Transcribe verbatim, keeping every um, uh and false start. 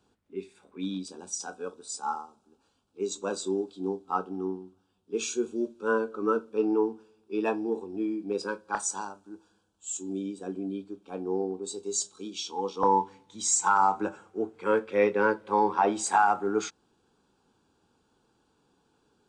les fruits à la saveur de sable, les oiseaux qui n'ont pas de nom, les chevaux peints comme un pennon, et l'amour nu mais incassable, soumise à l'unique canon de cet esprit changeant qui sable au quinquet d'un temps haïssable le